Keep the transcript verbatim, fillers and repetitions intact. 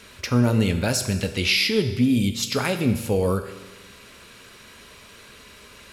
return on the investment that they should be striving for